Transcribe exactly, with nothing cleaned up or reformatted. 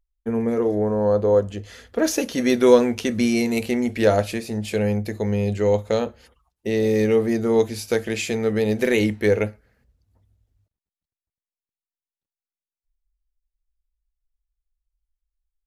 numero uno ad oggi. Però sai che vedo anche bene, che mi piace sinceramente come gioca e lo vedo che sta crescendo bene. Draper.